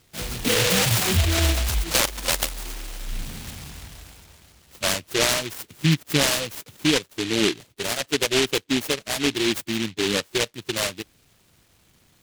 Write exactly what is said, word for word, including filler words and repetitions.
Twice, he twice, fiercely lui. Grazie da voi per Peter, Annie Grace, Steven Taylor,